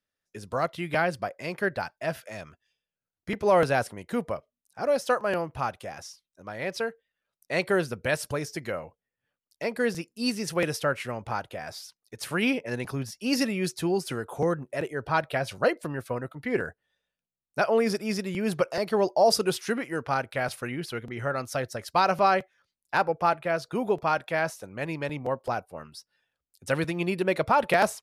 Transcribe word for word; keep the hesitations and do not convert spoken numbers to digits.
is brought to you guys by Anchor dot f m. People are always asking me, Koopa, how do I start my own podcast? And my answer, Anchor is the best place to go. Anchor is the easiest way to start your own podcast. It's free, and it includes easy-to-use tools to record and edit your podcast right from your phone or computer. Not only is it easy to use, but Anchor will also distribute your podcast for you so it can be heard on sites like Spotify, Apple Podcasts, Google Podcasts, and many, many more platforms. It's everything you need to make a podcast,